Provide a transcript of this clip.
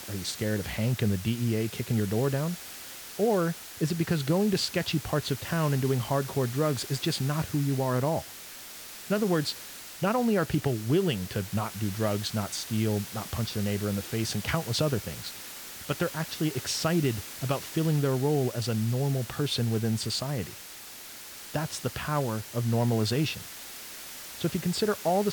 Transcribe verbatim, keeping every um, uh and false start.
Are you scared of Hank and the D E A kicking your door down? Or is it because going to sketchy parts of town and doing hardcore drugs is just not who you are at all? In other words, not only are people willing to not do drugs, not steal, not punch their neighbor in the face, and countless other things, but they're actually excited about filling their role as a normal person within society. That's the power of normalization. So if you consider all the